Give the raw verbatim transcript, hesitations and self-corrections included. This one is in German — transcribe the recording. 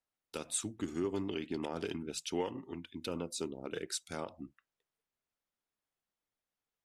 Dazu gehören regionale Investoren und internationale Experten.